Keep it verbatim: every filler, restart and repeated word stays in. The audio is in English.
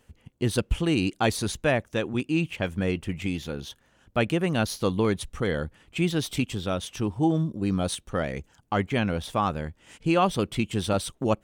is a plea I suspect that we each have made to Jesus. By giving us the Lord's Prayer, Jesus teaches us to whom we must pray, our generous Father. He also teaches us what